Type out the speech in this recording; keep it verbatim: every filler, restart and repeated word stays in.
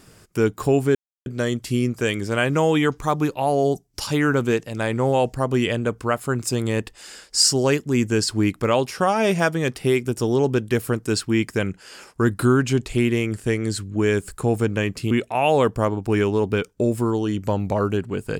the COVID nineteen things. And I know you're probably all tired of it, and I know I'll probably end up referencing it slightly this week, but I'll try having a take that's a little bit different this week than regurgitating things with COVID nineteen. We all are probably a little bit overly bombarded with it.